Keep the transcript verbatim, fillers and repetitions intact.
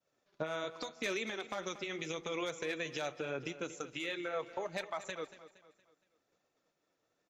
Këto kthjellime në fakt do të jenë bizotoruese edhe gjatë ditës së diel, por her pas here